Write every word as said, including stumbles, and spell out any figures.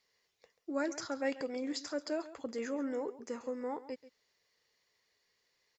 Wall travaille comme illustrateur pour des journaux, des romans et des...